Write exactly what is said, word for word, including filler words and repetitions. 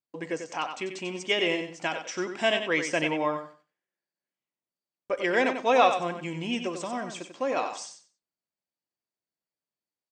because the top two teams get in. It's not a true pennant race anymore. But you're in a playoff hunt. You need those arms for the playoffs.